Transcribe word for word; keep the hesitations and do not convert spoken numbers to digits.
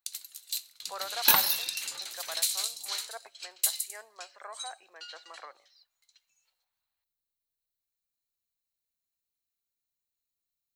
Por otra parte, el caparazón muestra pigmentación más roja y manchas marrones.